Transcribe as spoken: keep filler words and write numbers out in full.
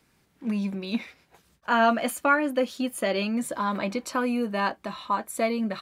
leave me. Um, as far as the heat settings, um, I did tell you that the hot setting, the